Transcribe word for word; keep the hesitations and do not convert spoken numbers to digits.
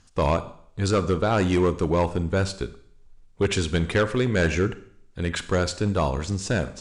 Thought is of the value of the wealth invested, which has been carefully measured and expressed in dollars and cents.